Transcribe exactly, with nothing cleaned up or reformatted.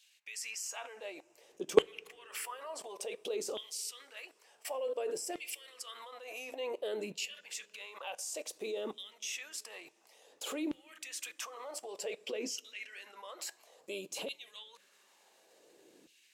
Busy Saturday. The tournament quarterfinals will take place on Sunday, followed by the semi-finals on Monday evening and the championship game at six p.m. on Tuesday. Three more district tournaments will take place later in the month. The ten-year-old